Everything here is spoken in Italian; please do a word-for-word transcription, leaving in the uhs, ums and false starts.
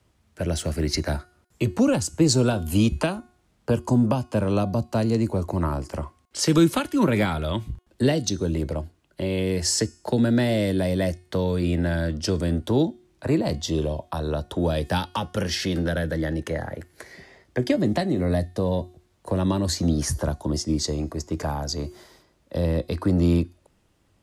per la sua felicità. Eppure ha speso la vita per combattere la battaglia di qualcun altro. Se vuoi farti un regalo, leggi quel libro. E se come me l'hai letto in gioventù, rileggilo alla tua età, a prescindere dagli anni che hai. Perché io a vent'anni l'ho letto con la mano sinistra, come si dice in questi casi, eh, e quindi